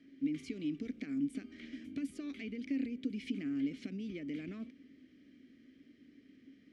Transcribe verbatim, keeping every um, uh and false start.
Menzione importanza passò ai Del Carretto di Finale, famiglia della nota